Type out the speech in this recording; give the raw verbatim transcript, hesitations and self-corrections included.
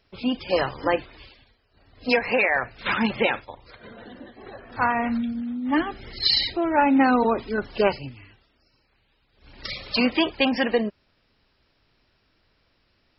detail, like your hair, for example. I'm not sure I know what you're getting at. Do you think things would have been